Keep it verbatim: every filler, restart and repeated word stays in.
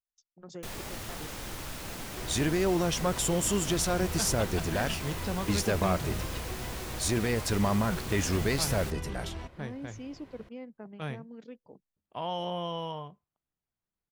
Zirveye ulaşmak sonsuz cesaret ister dediler. Biz de var dedik. Zirveye tırmanmak tecrübe ister dediler. Ay, sí, súper bien, también queda muy rico. Oh.